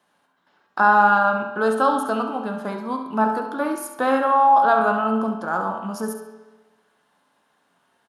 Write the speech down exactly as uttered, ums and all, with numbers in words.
Ah, lo he estado buscando como que en Facebook Marketplace, pero la verdad no lo he encontrado. No sé. si-